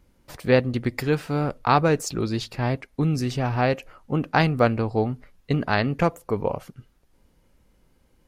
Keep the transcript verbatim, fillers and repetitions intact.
Oft werden die Begriffe Arbeitslosigkeit, Unsicherheit und Einwanderung in einen Topf geworfen.